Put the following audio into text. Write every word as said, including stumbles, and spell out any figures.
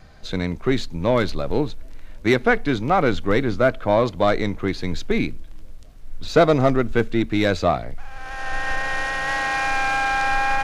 in increased noise levels, the effect is not as great as that caused by increasing speed. seven hundred fifty P S I.